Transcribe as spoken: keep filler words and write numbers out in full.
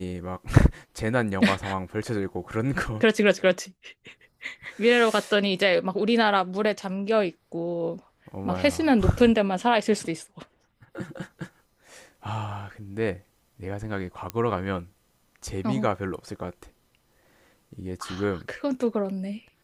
막 재난 영화 상황 펼쳐져 있고 그런 거. 그렇지, 그렇지, 그렇지. 미래로 갔더니 이제 막 우리나라 물에 잠겨 있고 막 어마야. 해수면 높은 데만 살아 있을 수도 있어. 아, 근데 내가 생각에 과거로 가면 어, 재미가 별로 없을 것 같아. 이게 지금 그건 또 그렇네.